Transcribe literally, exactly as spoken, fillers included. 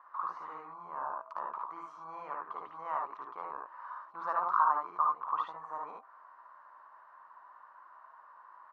qu'on s'est réunis euh, pour désigner euh, le cabinet avec lequel euh, nous allons travailler dans les prochaines années.